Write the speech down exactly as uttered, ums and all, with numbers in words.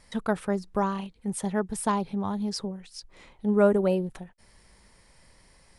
took her for his bride, and set her beside him on his horse, and rode away with her.